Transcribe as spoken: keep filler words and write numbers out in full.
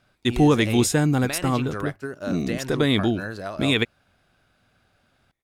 Et pour avec vos scènes dans la petite enveloppe, là, hmm, c'était bien beau. Mais avec